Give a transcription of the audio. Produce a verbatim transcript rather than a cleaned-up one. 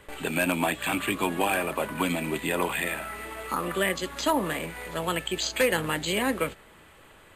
The men of my country go wild about women with yellow hair. I'm glad you told me, because I want to keep straight on my geography.